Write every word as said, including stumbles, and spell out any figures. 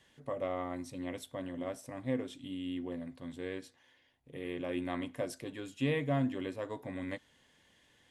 para enseñar español a extranjeros y bueno, entonces eh, la dinámica es que ellos llegan, yo les hago como un